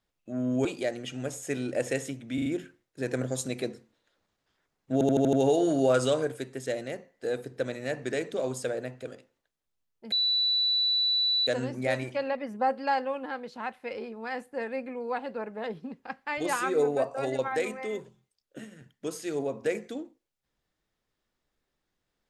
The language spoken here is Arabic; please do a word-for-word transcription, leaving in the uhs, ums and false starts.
ويعني مش ممثل اساسي كبير زي تامر حسني كده. وهو ظاهر في التسعينات، في الثمانينات بدايته او السبعينات كمان. انت كان لسه يعني، كان لابس بدله لونها مش عارفه ايه، وقاس رجله واحد وأربعين. اي يا بصي عم هو بتقولي هو معلومات. بدايته بصي هو بدايته